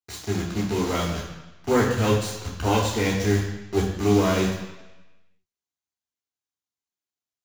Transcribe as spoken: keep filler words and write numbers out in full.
to the people around her. Before it helps, a tall stancher with blue eyes